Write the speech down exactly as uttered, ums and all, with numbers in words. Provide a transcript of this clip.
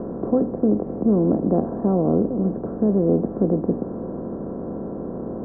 Fort Street tomb that fell was credited for the